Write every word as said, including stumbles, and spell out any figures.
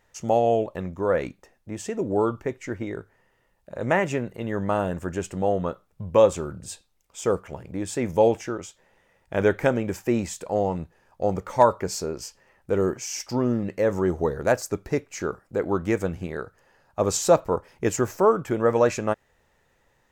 small and great. Do you see the word picture here? Imagine in your mind for just a moment buzzards circling. Do you see vultures? And they're coming to feast on, on the carcasses that are strewn everywhere. That's the picture that we're given here of a supper. It's referred to in Revelation nine.